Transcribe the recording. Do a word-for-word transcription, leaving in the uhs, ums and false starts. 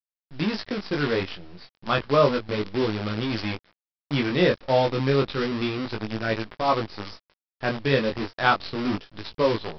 These considerations might well have made William uneasy, even if all the military means of the United Provinces had been at his absolute disposal.